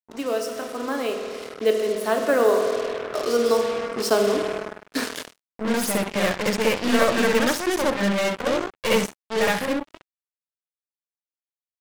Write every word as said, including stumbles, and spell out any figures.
Digo, es otra forma de, de pensar, pero no, o sea, no. No sé, es que lo, lo que más me sorprende de todo es la gente